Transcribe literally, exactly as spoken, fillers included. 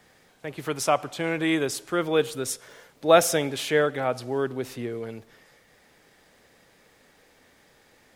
Thank you for this opportunity, this privilege, this blessing to share God's word with you. And